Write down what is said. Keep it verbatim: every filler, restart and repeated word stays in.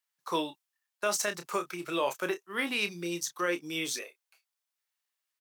cool, does tend to put people off, but it really means great music.